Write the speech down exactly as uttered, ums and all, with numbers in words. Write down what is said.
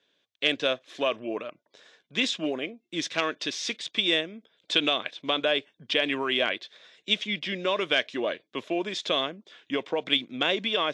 enter floodwater. This warning is current to six p m tonight, Monday, January eighth. If you do not evacuate before this time, your property may be